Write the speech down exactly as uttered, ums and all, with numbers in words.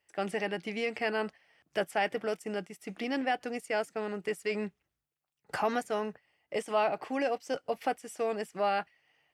das Ganze relativieren können. Der zweite Platz in der Disziplinenwertung ist hier ausgegangen und deswegen kann man sagen, es war eine coole Abfahrtssaison, es war